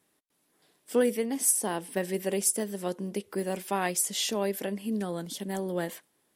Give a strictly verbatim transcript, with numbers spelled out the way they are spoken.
Flwyddyn nesaf fe fydd yr Eisteddfod yn digwydd ar faes y Sioe Frenhinol yn Llanelwedd.